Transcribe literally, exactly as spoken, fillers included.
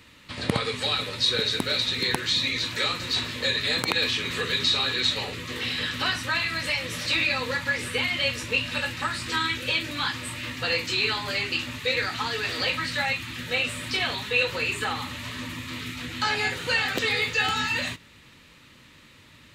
By the violence as investigators seize guns and ammunition from inside his home. Plus, writers and studio representatives meet for the first time in months. But a deal in the bigger Hollywood labor strike may still be a ways off. I am Sam J. Dye.